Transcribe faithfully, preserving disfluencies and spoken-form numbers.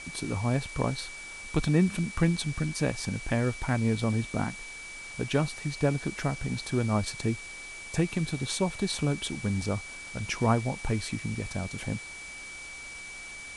at the highest price, put an infant prince and princess in a pair of panniers on his back, adjust his delicate trappings to a nicety, take him to the softest slopes at Windsor, and try what pace you can get out of him.